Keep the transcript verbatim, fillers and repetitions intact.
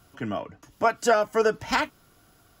mode. But uh, for the pack